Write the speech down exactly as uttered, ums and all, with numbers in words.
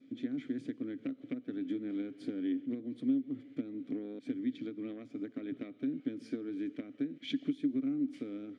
Iașiul este conectat cu toate regiunile țării. Vă mulțumim pentru serviciile dumneavoastră de calitate, pentru seriozitate și cu siguranță